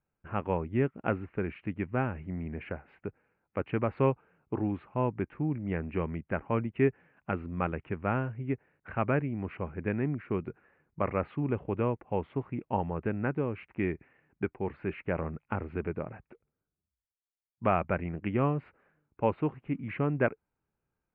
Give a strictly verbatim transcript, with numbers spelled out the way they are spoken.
حقایق از فرشته وحی می نشست و چه بسا روزها به طول می انجامید در حالی که از ملک وحی خبری مشاهده نمی شد و رسول خدا پاسخی آماده نداشت که به پرسشگران عرضه بدارد. و بر این قیاس پاسخی که ایشان در